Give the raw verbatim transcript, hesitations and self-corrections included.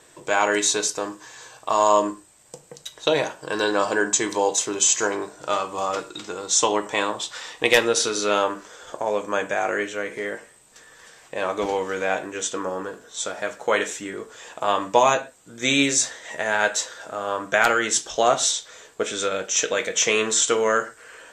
battery system. Um, so yeah, and then one hundred two volts for the string of uh, the solar panels. And again, this is um, all of my batteries right here, and I'll go over that in just a moment. So I have quite a few. Um, bought these at um, Batteries Plus, which is a ch like a chain store